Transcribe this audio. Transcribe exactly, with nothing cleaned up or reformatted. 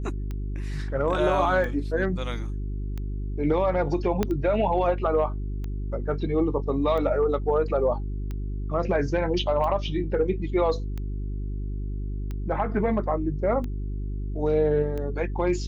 كان هو اللي هو عادي فاهم، اللي هو انا كنت بموت قدامه هو هيطلع لوحده، فالكابتن يقول له طب طلعه، لا يقول لك هو هيطلع لوحده. انا اطلع ازاي؟ انا مش انا ما اعرفش دي انت رميتني فيها اصلا. لحد بقى ما اتعلمتها وبقيت كويس